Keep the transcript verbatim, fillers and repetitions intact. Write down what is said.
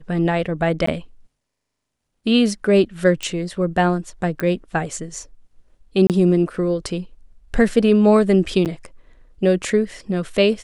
by night or by day. These great virtues were balanced by great vices. Inhuman cruelty, perfidy more than Punic, no truth, no faith,